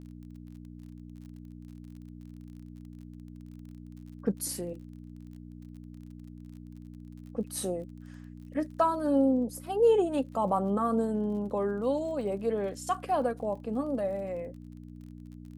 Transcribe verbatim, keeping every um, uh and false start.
그치. 그치. 일단은 생일이니까 만나는 걸로 얘기를 시작해야 될 것 같긴 한데,